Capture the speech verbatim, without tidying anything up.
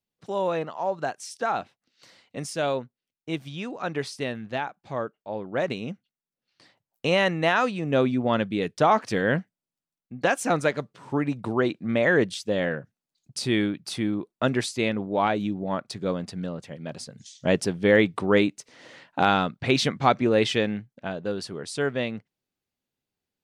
ploy and all of that stuff. And so if you understand that part already, and now you know you want to be a doctor, that sounds like a pretty great marriage there to to understand why you want to go into military medicine, right? It's a very great um, patient population, uh, those who are serving.